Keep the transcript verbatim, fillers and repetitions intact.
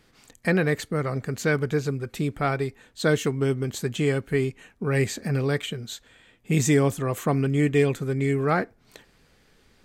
and an expert on conservatism, the Tea Party, social movements, the G O P, race and elections. He's the author of From the New Deal to the New Right.